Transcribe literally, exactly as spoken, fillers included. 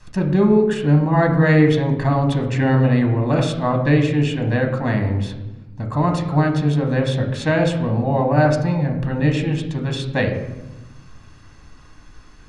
The dukes and margraves and counts of Germany were less audacious in their claims. The consequences of their success were more lasting and pernicious to the state.